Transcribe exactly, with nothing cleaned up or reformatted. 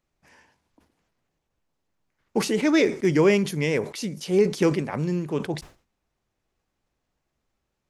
혹시 해외 그 여행 중에 혹시 제일 기억에 남는 곳 혹시